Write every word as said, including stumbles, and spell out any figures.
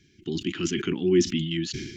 because it could always be used